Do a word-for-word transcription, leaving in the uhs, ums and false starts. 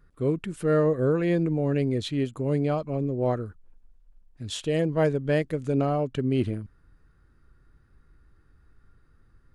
Go to Pharaoh early in the morning as he is going out on the water, and stand by the bank of the Nile to meet him.